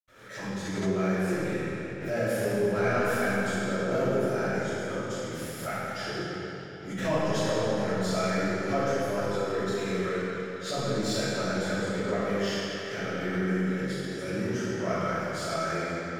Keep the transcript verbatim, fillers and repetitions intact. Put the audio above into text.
Come to your way of thinking. Therefore, the way I've found to go well with that is you've got to be factual. You can't just go on there and say, hydrophytes are its curing, somebody said the hotel's a bit rubbish, can they be removed, please? Because they literally write back and say,